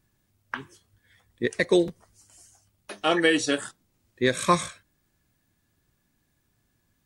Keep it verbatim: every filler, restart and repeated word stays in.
De heer Ekkel. Aanwezig. De heer Gach.